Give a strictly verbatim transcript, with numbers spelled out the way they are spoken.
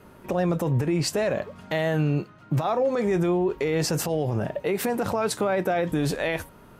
alleen maar tot drie sterren. En waarom ik dit doe is het volgende. Ik vind de geluidskwaliteit dus echt